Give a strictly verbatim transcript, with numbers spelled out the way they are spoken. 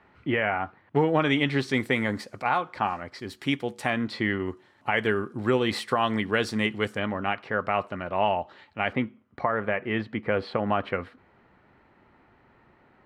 Yeah. Well, one of the interesting things about comics is people tend to either really strongly resonate with them or not care about them at all. And I think part of that is because so much of